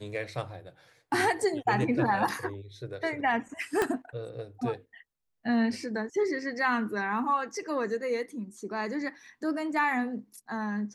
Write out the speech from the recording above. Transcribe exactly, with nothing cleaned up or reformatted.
应该是上海的，啊，有这你有点上海的打听出来了，口音。是的，是的，这你打听，嗯嗯，对，嗯，是的，确实是这样子。然后这个我觉得也挺奇怪，就是都跟家人，嗯、